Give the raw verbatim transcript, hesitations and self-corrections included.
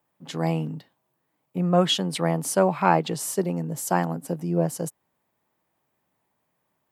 drained. Emotions ran so high just sitting in the silence of the U S S